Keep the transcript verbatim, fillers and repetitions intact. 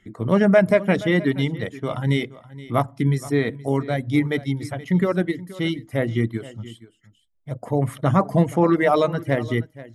bir konu. Hocam ben tekrar şeye döneyim de şu hani vaktimizi orada girmediğimiz, çünkü orada bir şey tercih ediyorsunuz. Ya konf, daha konforlu bir alanı tercih et.